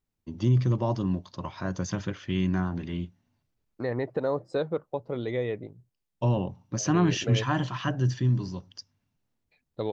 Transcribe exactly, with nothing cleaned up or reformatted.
اديني كده بعض المقترحات، اسافر فين، اعمل ايه؟ يعني انت ناوي تسافر الفترة اللي جاية دي؟ اه بس انا يعني مش مش ماشي. عارف احدد فين بالظبط. طب